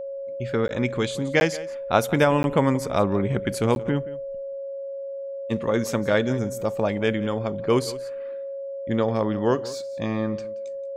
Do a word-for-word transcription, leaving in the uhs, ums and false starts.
If you have any questions, guys, ask me down in the comments. I'll be really happy to help you and provide you some guidance and stuff like that. You know how it goes, you know how it works, and